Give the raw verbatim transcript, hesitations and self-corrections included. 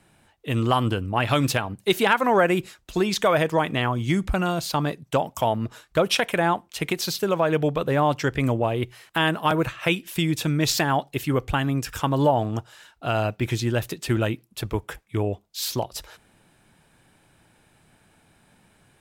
in London, my hometown. If you haven't already, please go ahead right now, youpreneur summit dot com. Go check it out. Tickets are still available, but they are dripping away. And I would hate for you to miss out if you were planning to come along uh, because you left it too late to book your slot.